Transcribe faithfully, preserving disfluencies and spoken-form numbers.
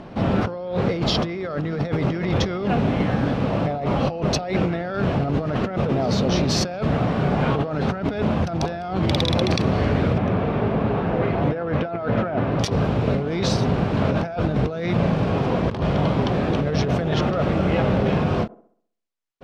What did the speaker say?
Pro H D, our new heavy duty tube. And I hold tight in there, and I'm going to crimp it now. So she's set. We're going to crimp it, come down. And there we've done our crimp. Release the patented blade. There's your finished crimp.